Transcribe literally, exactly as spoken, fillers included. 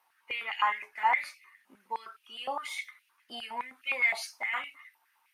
per altars votius i un pedestal